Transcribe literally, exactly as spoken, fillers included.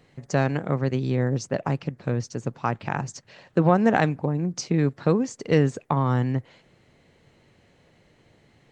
done over the years that I could post as a podcast. The one that I'm going to post is on